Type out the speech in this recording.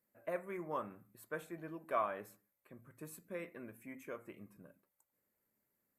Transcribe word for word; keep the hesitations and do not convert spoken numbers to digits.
Everyone, especially little guys, can participate in the future of the Internet.